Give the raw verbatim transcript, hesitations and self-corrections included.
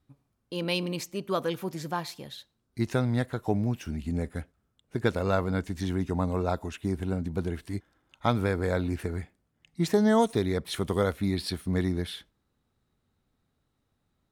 Είμαι η μνηστή του αδελφού της Βάσιας. Ήταν μια κακομούτσουνη γυναίκα. Δεν καταλάβαινα τι της βρήκε ο Μανολάκος και ήθελε να την παντρευτεί, αν βέβαια αλήθευε. Είστε νεότεροι από τις φωτογραφίες της εφημερίδες.